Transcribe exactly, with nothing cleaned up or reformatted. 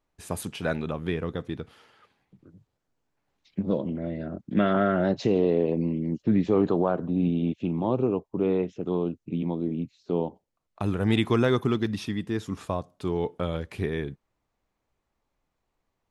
sta succedendo davvero, capito? Madonna mia. Ma cioè, mh, tu di solito guardi film horror oppure è stato il primo che hai visto? Allora, mi ricollego a quello che dicevi te sul fatto eh, che